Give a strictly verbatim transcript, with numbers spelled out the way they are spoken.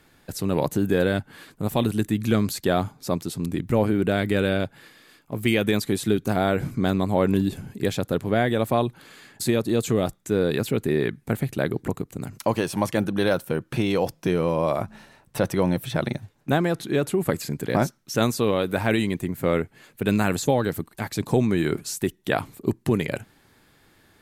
som det var tidigare. Den har fallit lite i glömska samtidigt som det är bra huvudägare. Ja, vdn ska ju sluta här, men man har en ny ersättare på väg i alla fall. Så jag, jag, tror, att, jag tror att det är perfekt läge att plocka upp den här. Okej, okay, så man ska inte bli rädd för P åttio och trettio gånger försäljningen? Nej, men jag, jag tror faktiskt inte det. Nej. Sen så, det här är ju ingenting för, för den nervsvaga, för aktien kommer ju sticka upp och ner.